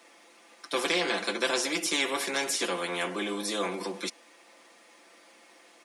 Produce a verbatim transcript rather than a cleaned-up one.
В то время, когда развитие и его финансирование были уделом группы